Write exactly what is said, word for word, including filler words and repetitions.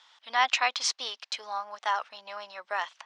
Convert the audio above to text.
Do not try to speak too long without renewing your breath.